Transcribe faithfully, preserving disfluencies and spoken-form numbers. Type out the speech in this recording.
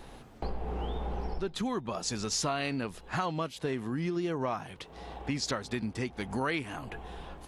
The tour bus is a sign of how much they've really arrived. These stars didn't take the Greyhound.